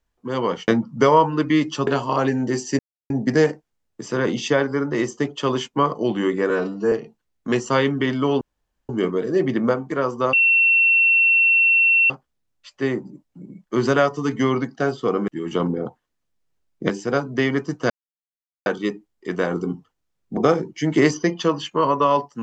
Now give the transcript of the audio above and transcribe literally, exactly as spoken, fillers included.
Merhaba. Yani devamlı bir çatı halindesin. Bir de mesela iş yerlerinde esnek çalışma oluyor genelde. Mesain belli olmuyor böyle. Ne bileyim ben biraz daha işte özel hayatı da gördükten sonra mı diyor hocam ya. Mesela devleti tercih ederdim. Bu da çünkü esnek çalışma adı altında